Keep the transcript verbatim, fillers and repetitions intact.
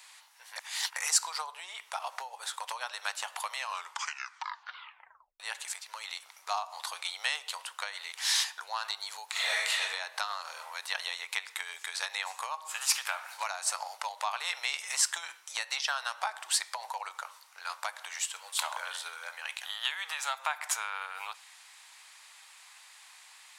Est-ce qu'aujourd'hui, par rapport, parce que quand on regarde les matières premières, le prix du dire qu'effectivement il est bas entre guillemets, qu'en tout cas il est loin des niveaux qu'il avait atteint, on va dire il y a, il y a quelques, quelques années encore. C'est discutable. Voilà, ça, on peut en parler, mais est-ce qu'il y a déjà un impact ou c'est pas encore le cas, l'impact de, justement de ce gaz américain? Il y a eu des impacts, euh,